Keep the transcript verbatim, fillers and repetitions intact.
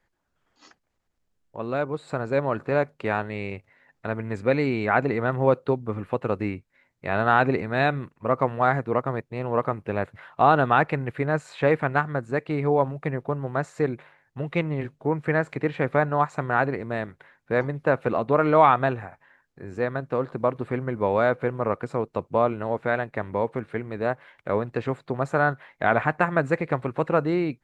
والله بص، انا زي ما قلت لك يعني، انا بالنسبه لي عادل امام هو التوب في الفتره دي. يعني انا عادل امام رقم واحد ورقم اتنين ورقم تلاته. اه انا معاك ان في ناس شايفه ان احمد زكي هو ممكن يكون ممثل، ممكن يكون في ناس كتير شايفاه ان هو احسن من عادل امام. فاهم انت في الادوار اللي هو عملها؟ زي ما انت قلت برضو فيلم البواب، فيلم الراقصه والطبال، ان هو فعلا كان بواب في الفيلم ده. لو انت شفته مثلا، يعني حتى احمد زكي كان في الفتره دي